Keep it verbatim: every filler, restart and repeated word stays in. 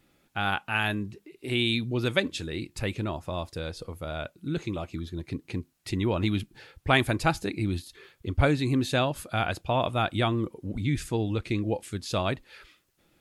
Uh, and he was eventually taken off after sort of uh, looking like he was going to con- continue on. He was playing fantastic. He was imposing himself uh, as part of that young, youthful-looking Watford side.